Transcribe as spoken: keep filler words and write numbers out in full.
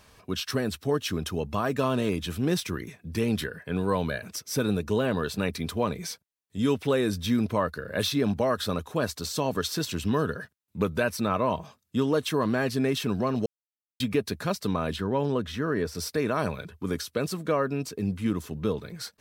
which transports you into a bygone age of mystery, danger, and romance set in the glamorous nineteen twenties. You'll play as June Parker as she embarks on a quest to solve her sister's murder. But that's not all. You'll let your imagination run wild as you get to customize your own luxurious estate island with expensive gardens and beautiful buildings.